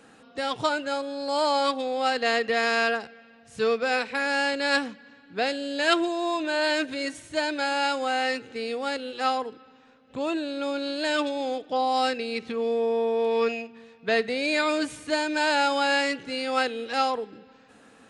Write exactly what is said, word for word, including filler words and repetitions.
اتخذ الله ولدا سبحانه بل له ما في السماوات والأرض كل له قانتون بديع السماوات والأرض